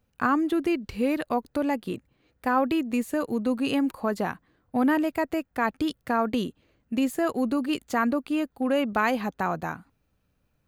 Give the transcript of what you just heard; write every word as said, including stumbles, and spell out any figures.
ᱟᱢ ᱡᱩᱫᱤ ᱰᱷᱮᱨ ᱚᱠᱛᱚ ᱞᱟᱹᱜᱤᱫ ᱠᱟᱹᱣᱰᱤ ᱫᱤᱥᱟᱹᱩᱫᱩᱜᱤᱡ ᱮᱢ ᱠᱷᱚᱡᱟ, ᱚᱱᱟ ᱞᱮᱠᱟᱛᱮ ᱠᱟᱹᱴᱤᱪ ᱠᱟᱹᱣᱰᱤ ᱫᱤᱥᱟᱹᱩᱫᱩᱜᱤᱡ ᱪᱟᱸᱫᱚᱠᱤᱭᱟᱹ ᱠᱩᱲᱟᱹᱭ ᱵᱟᱭ ᱦᱟᱛᱟᱣ ᱫᱟ ᱾